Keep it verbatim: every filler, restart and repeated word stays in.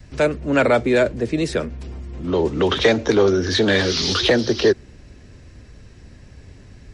Dan una rápida definición. Lo, lo urgente, las decisiones urgentes que